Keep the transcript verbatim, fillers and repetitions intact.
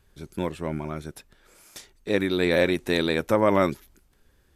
nuorsuomalaiset erille ja eriteille ja tavallaan